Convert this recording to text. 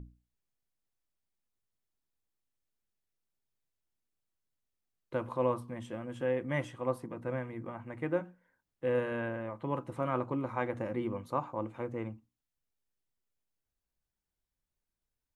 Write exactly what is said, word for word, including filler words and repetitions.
طيب خلاص ماشي، انا شايف ماشي خلاص، يبقى تمام، يبقى احنا كده آه يعتبر اتفقنا على كل حاجة تقريبا، صح ولا في حاجة تاني؟